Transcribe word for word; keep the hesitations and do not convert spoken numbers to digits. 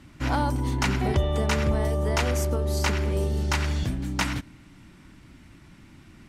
up and put them where they're supposed to be.